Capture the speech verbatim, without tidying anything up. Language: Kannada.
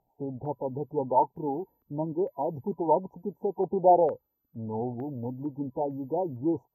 ಸಿದ್ಧ ಪದ್ಧತಿಯ ಡಾಕ್ಟ್ರು ನನಗೆ ಅದ್ಭುತವಾಗಿ ಚಿಕಿತ್ಸೆ ಕೊಟ್ಟಿದ್ದಾರೆ. ನೋವು ಮೊದಲಿಗಿಂತ ಈಗ